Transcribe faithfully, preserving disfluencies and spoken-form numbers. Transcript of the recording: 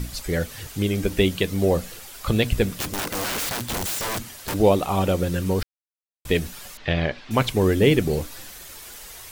sphere, meaning that they get more connected to the world out of an emotional perspective, uh, much more relatable.